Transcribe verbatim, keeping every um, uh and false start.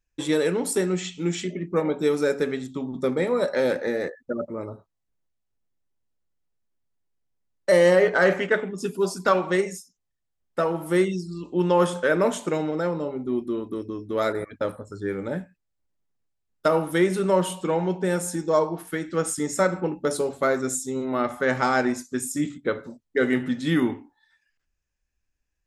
Eu não sei, no, no chip de Prometheus é T V de tubo também ou é, é, é tela plana? É, aí fica como se fosse talvez, talvez o Nos, é Nostromo, né? O nome do, do, do, do, do alien oitavo passageiro, né? Talvez o Nostromo tenha sido algo feito assim, sabe quando o pessoal faz assim uma Ferrari específica porque alguém pediu?